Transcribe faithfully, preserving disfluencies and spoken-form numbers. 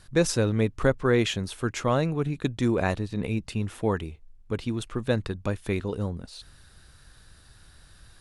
Bessel made preparations for trying what he could do at it in eighteen forty, but he was prevented by fatal illness.